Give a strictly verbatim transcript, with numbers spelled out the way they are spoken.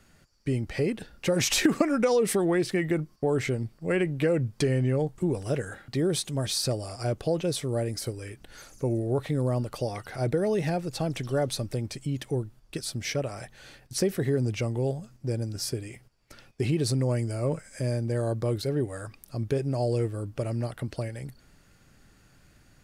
being paid. Charge two hundred dollars for wasting a good portion. Way to go, Daniel. Ooh, a letter. Dearest Marcella, I apologize for writing so late, but we're working around the clock. I barely have the time to grab something to eat or get some shut-eye. It's safer here in the jungle than in the city. The heat is annoying though, and there are bugs everywhere. I'm bitten all over, but I'm not complaining.